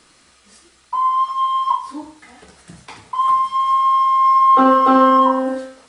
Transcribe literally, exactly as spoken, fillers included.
Zucca.